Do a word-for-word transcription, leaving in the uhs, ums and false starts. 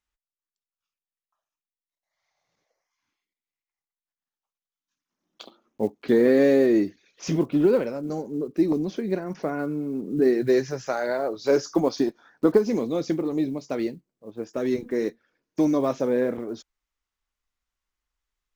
Ok. Sí, porque yo la verdad no, no te digo, no soy gran fan de, de esa saga. O sea, es como si, lo que decimos, ¿no? Es siempre lo mismo, está bien. O sea, está bien que tú no vas a ver